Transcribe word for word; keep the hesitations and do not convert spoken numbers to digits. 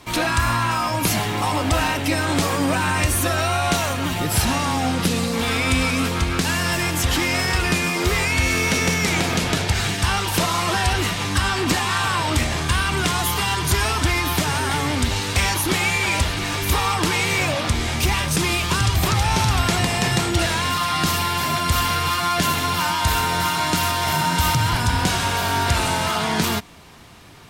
Clouds on the blackened horizon, it's haunting me and it's killing me. I'm falling, I'm down, I'm lost and to be found. It's me, for real, catch me, I'm falling down.